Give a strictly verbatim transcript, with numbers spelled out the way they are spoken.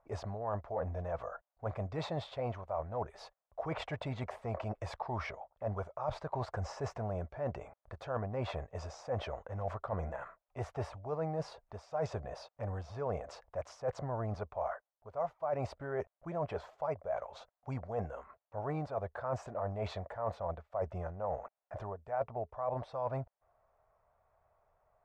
is more important than ever. When conditions change without notice, quick strategic thinking is crucial, and with obstacles consistently impending, determination is essential in overcoming them. It's this willingness, decisiveness, and resilience that sets Marines apart. With our fighting spirit, we don't just fight battles, we win them. Marines are the constant our nation counts on to fight the unknown, and through adaptable problem solving,